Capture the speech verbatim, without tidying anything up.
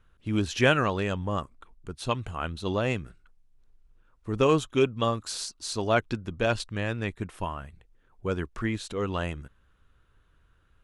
He was generally a monk, but sometimes a layman. For those good monks selected the best man they could find, whether priest or layman.